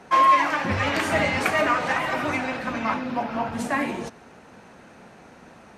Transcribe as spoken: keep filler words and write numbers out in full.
What's going to happen? They just said it just then. I thought you were going to come and like mock, mock the stage.